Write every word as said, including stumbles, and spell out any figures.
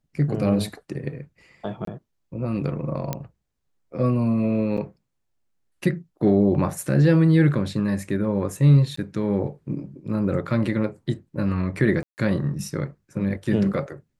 結構楽しうん。くて、はいはい。なんだろうな。あのー結構、まあ、スタジアムによるかもしれないですけど、選手と、んなんだろう、観客の、い、あの、距離が近いんですよ。その野球うん。とかと